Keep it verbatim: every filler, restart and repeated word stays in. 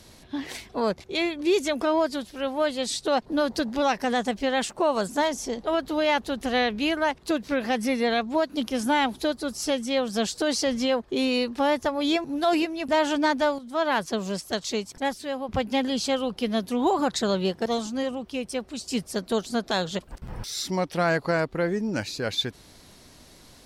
Вот. И видим, кого тут привозят, что... Ну, тут была когда-то Пирожкова, знаете. Вот я тут робила, тут приходили работники, знаем, кто тут сидел, за что сидел. И поэтому им, многим не даже надо в два раза ужесточить. Раз у него поднялись руки на другого человека, должны руки эти опуститься точно так же. Смотря какая провинность, я считаю.